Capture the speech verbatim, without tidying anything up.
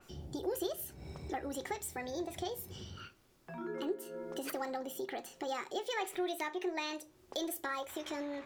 the Uzis, or Uzi clips for me in this case. And this is the one and only secret. But yeah, if you like screw this up, you can land in the spikes, you can